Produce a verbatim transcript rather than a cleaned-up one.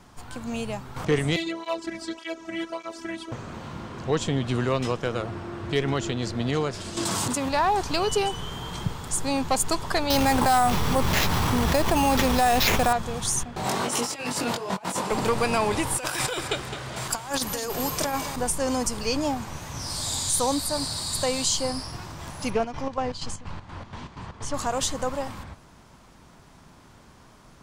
в мире. Перми. тридцать лет приехал навстречу. Очень удивлен вот это. Пермь очень изменилась. Удивляют люди своими поступками иногда. Вот, вот этому удивляешься, радуешься. Если все начнут улыбаться друг друга на улицах. Каждое утро достойно удивления. Солнце встающее, ребенок улыбающийся. Все хорошее, доброе.